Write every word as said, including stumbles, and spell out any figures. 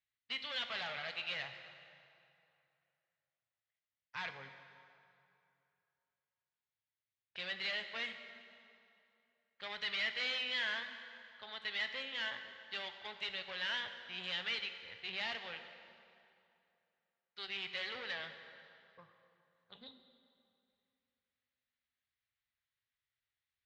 Di tú una palabra, la que quieras. Árbol. ¿Qué vendría después? Como terminaste en A, como terminaste en A, yo continué con la A, dije América, dije árbol. Tú dijiste luna. Uh-huh.